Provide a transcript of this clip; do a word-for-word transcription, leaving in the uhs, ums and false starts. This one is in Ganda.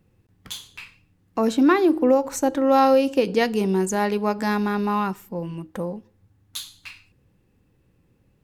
Okimanyi ku lwokusatu lwa wiiki ejja ge mazaalibwa ga maama waffe omuto?